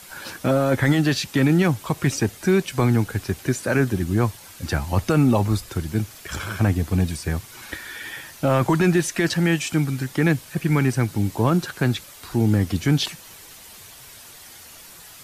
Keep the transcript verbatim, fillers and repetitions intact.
어, 강현재 씨께는요, 커피 세트, 주방용 칼 세트, 쌀을 드리고요. 자, 어떤 러브 스토리든 편하게 보내주세요. 어, 골든디스크에 참여해주시는 분들께는 해피머니 상품권, 착한 식품의 기준